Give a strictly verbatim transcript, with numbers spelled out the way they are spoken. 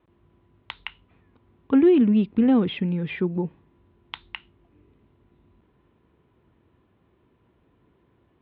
Olú ìlú ìpínlẹ̀ Ọ̀ṣun ni Òṣogbo.